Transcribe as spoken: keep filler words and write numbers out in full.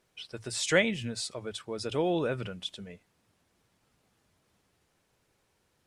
that the strangeness of it was at all evident to me.